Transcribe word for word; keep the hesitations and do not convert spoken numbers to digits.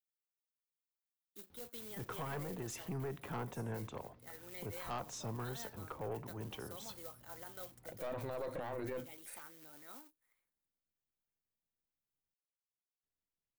The climate is humid continental, with hot summers and cold winters. تعرف أنا بكره عمرو دياب